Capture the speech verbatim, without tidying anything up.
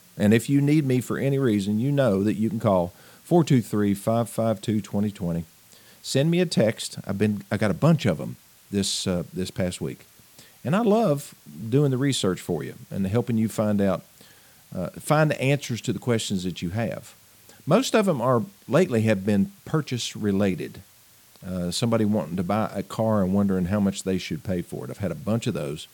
And if you need me for any reason, you know that you can call four two three, five five two, two zero two zero. Send me a text. I've been I got a bunch of them this uh, this past week. And I love doing the research for you and helping you find out, uh, find the answers to the questions that you have. Most of them are lately have been purchase related. Uh, somebody wanting to buy a car and wondering how much they should pay for it. I've had a bunch of those.